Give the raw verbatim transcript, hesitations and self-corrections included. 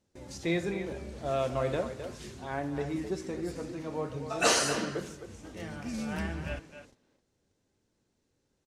Stays in uh, Noida, and he'll just tell you something about himself a little bit. Yeah, and